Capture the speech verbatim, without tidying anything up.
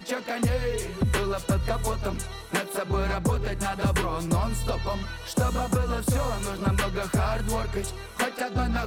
Че коней было под капотом. Над собой работать на добро нон-стопом. Чтобы было все, нужно много хардворкать. Хоть одной